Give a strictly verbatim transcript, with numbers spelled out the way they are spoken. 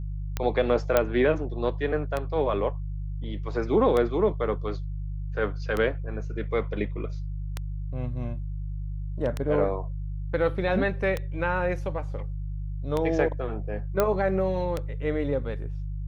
como que nuestras vidas no tienen tanto valor. Y pues es duro, es duro, pero pues se, se ve en este tipo de películas. Uh-huh. Ya, pero, pero... pero finalmente uh-huh. nada de eso pasó. No, exactamente. No ganó Emilia Pérez.